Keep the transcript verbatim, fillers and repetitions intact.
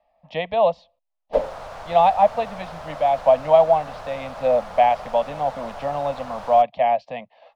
Jay Billis. You know, I, I played Division three basketball. I knew I wanted to stay into basketball. Didn't know if it was journalism or broadcasting.